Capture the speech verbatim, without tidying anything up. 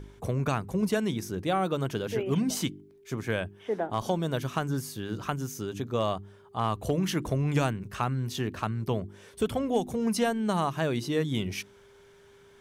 空间空间的意思。第二个呢指的是음식，是不是？是的。啊，后面呢是汉字词，汉字词这个啊，空是公园，감是感动，所以通过空间呢，还有一些饮食。